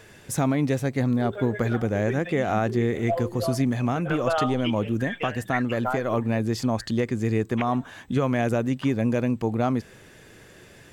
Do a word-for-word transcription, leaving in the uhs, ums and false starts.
सामाईन, जैसा कि हमने आपको पहले बताया था कि आज एक खुसूसी मेहमान भी ऑस्ट्रेलिया में मौजूद हैं। पाकिस्तान वेलफेयर ऑर्गेनाइजेशन ऑस्ट्रेलिया के ज़ेर एहतमाम यौम आज़ादी की रंगारंग प्रोग्राम